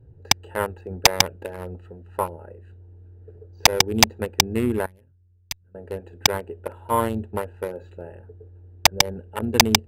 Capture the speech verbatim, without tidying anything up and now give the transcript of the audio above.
to counting back down from five. So we need to make a new layer, and I'm going to drag it behind my first layer, and then underneath